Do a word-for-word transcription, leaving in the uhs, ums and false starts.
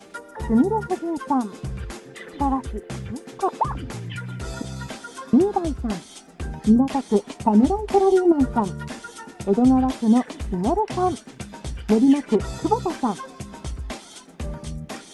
すみれ婦人さん、北脇美子さん、雄大さん、港区サムライサラリーマンさん、江戸川区のしげるさん、練馬区久保田さん、